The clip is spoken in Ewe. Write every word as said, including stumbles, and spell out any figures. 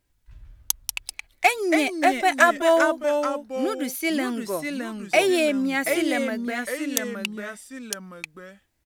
Enye eƒe abɔwo nuɖusi le ŋgɔ eye miasi le megbe.